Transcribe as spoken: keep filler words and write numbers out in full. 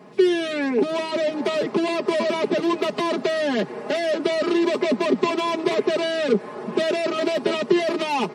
cuarenta y cuatro de la segunda parte. El derribo que Fortuna anda a tener. Tener remete la pierna.